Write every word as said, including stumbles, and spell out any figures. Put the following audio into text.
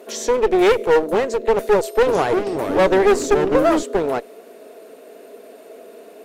Soon to be April, when's it going to feel spring-like? Well, there is some more spring-like.